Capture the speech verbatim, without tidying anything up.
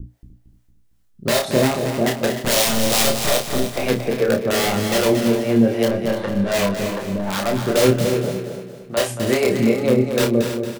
نفس الوقت تحب كده فعمال من هنا لهنا هنا من ده وكده عملت ده بس زهقت مني وقلت يلا